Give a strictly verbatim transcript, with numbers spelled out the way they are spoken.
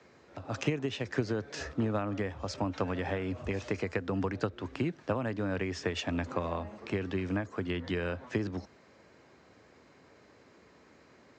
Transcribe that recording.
A kérdések között nyilván ugye azt mondtam, hogy a helyi értékeket domborítottuk ki, de van egy olyan része is ennek a kérdőívnek, hogy egy Facebook